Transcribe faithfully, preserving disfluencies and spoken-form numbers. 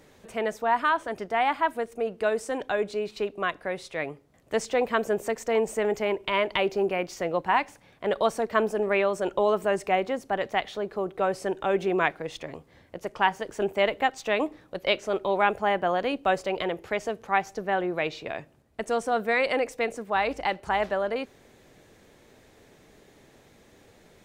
Tennis Warehouse, and today I have with me Goosen O G Sheep Micro String. This string comes in sixteen, seventeen and eighteen gauge single packs, and it also comes in reels in all of those gauges, but it's actually called Goosen O G Micro String. It's a classic synthetic gut string with excellent all-round playability, boasting an impressive price to value ratio. It's also a very inexpensive way to add playability.